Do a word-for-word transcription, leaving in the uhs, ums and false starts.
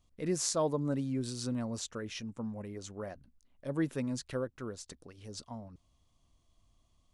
It is seldom that he uses an illustration from what he has read. Everything is characteristically his own.